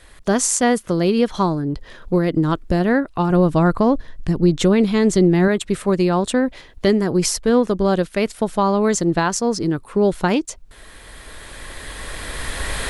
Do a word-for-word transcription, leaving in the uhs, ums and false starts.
Thus says the Lady of Holland, were it not better, Otto of Arkell, that we join hands in marriage before the altar, than that we spill the blood of faithful followers and vassals in a cruel fight?